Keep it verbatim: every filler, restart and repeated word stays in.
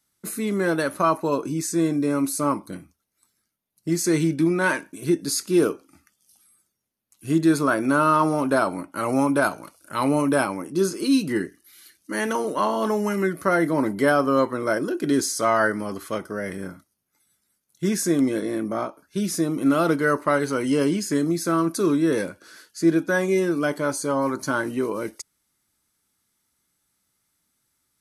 female that pop up, he send them something. He said he do not hit the skip. He just like, nah, I want that one. I want that one. I want that one. Just eager. Man, don't, all the women probably going to gather up and like, look at this sorry motherfucker right here. He sent me an inbox. He sent me, and the other girl probably said, yeah, he sent me something too, yeah. See, the thing is, like I say all the time, you're a